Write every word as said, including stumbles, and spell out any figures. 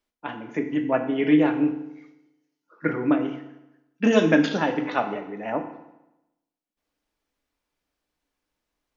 อ่านหนังสือพิมพ์วันนี้หรือยังรู้ไหมเรื่องนั้นกลายเป็นข่าวใหญ่อยู่แล้ว